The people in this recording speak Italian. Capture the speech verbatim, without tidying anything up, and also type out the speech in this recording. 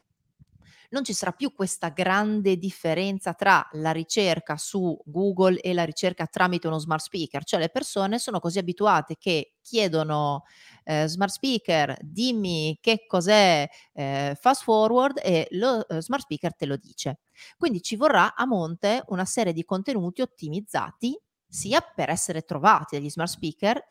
Non ci sarà più questa grande differenza tra la ricerca su Google e la ricerca tramite uno smart speaker, cioè le persone sono così abituate che chiedono eh, smart speaker, dimmi che cos'è eh, fast forward e lo eh, smart speaker te lo dice. Quindi ci vorrà a monte una serie di contenuti ottimizzati sia per essere trovati dagli smart speaker,